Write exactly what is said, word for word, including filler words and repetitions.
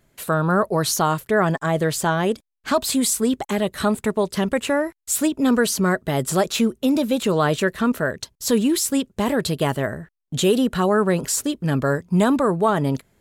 Firmer or softer on either side? Helps you sleep at a comfortable temperature? Sleep Number smart beds let you individualize your comfort, so you sleep better together. J D Power ranks Sleep Number number one in